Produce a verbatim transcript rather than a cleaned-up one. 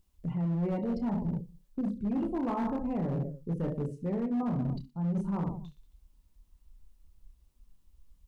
The Henrietta Temple, whose beautiful lock of hair was at this very moment on his heart.